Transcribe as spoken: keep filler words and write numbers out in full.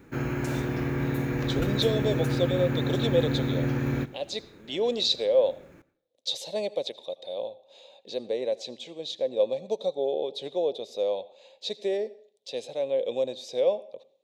종재업의 목소리는 또 그렇게 매력적이에요. 아직 미혼이시래요. 저 사랑에 빠질 것 같아요. 이제 매일 아침 출근 시간이 너무 행복하고 즐거워졌어요. 식디 제 사랑을 응원해 주세요.